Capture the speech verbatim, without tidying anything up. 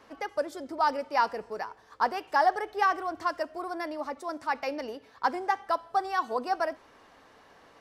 ಮತ್ತೆ ಪರಿಶುದ್ಧವಾಗಿರುತ್ತೆ ಆ ಕರ್ಪೂರ. ಅದೇ ಕಲಬರಕಿ ಆಗಿರುವಂತಹ ಕರ್ಪೂರವನ್ನ ನೀವು ಹಚ್ಚುವಂತಹ ಟೈಮ್ನಲ್ಲಿ ಅದರಿಂದ ಕಪ್ಪನೆಯ ಹೊಗೆ ಬರುತ್ತೆ.